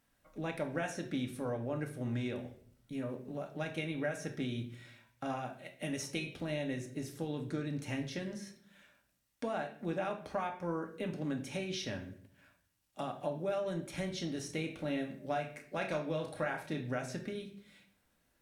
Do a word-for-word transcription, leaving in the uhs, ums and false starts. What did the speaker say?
like a recipe for a wonderful meal. You know, like any recipe, uh, an estate plan is, is full of good intentions, but without proper implementation, uh, a well-intentioned estate plan, like like a well-crafted recipe,